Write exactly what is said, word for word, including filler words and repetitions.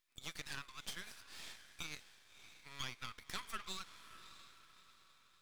you can handle the truth. It might not be comfortable